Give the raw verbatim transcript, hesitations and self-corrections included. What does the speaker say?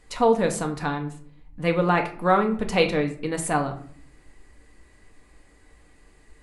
told her sometimes they were like growing potatoes in a cellar.